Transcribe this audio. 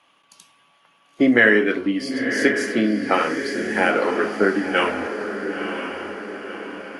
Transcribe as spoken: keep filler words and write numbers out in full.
He married at least sixteen times and had over thirty known.